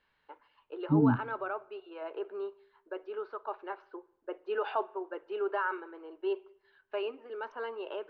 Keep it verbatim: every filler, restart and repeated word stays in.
اللي هو مم. انا بربي ابني، بديله ثقة في نفسه، بديله حب وبديله دعم من البيت، فينزل مثلا يقابل